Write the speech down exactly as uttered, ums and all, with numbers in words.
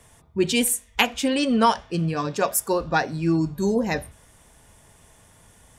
which is actually not in your job scope, but you do have